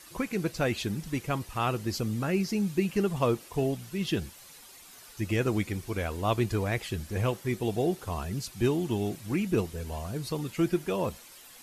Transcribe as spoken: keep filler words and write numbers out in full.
Quick invitation to become part of this amazing beacon of hope called Vision. Together we can put our love into action to help people of all kinds build or rebuild their lives on the truth of God.